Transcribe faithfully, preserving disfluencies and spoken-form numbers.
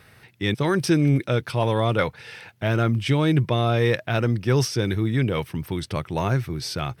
in Thornton, uh, Colorado. And I'm joined by Adam Gilson, who you know from Foos Talk Live, who's uh,